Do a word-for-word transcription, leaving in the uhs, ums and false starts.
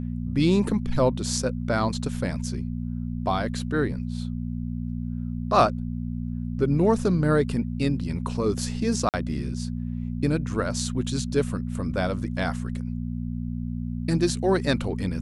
being compelled to set bounds to fancy by experience. But the North American Indian clothes his ideas in a dress which is different from that of the African, and is Oriental in its